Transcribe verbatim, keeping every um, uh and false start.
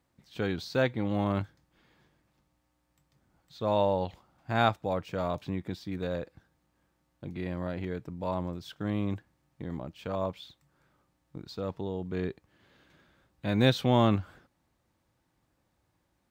show you the second one. It's all half bar chops, and you can see that again right here at the bottom of the screen. Here are my chops. Move this up a little bit. And this one,